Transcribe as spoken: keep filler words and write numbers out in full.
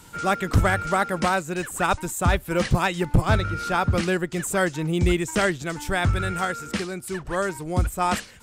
Like a crack rock, I rise to the top. The cipher, the pot, your bonnet get shot. A lyric insurgent, he needed surgeon. I'm trapping in hearses, killing two birds with one toss.